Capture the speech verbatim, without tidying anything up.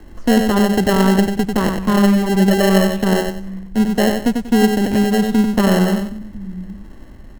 So Son of the Dark, he sat cowering under the laurel shrubs, and set his teeth in anguish and sorrow.